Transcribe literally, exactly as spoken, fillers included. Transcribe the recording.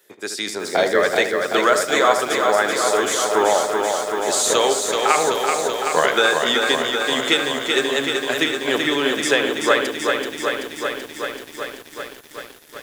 This season's going to go. I think the rest of the offensive line is so strong, is so powerful right. that you can, you can, you can, you can, and I think you know people are even saying right, right, right, right, right, right, right, right.